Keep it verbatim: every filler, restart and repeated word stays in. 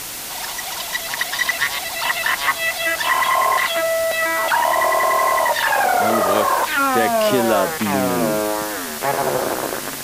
Der Killer Bienen.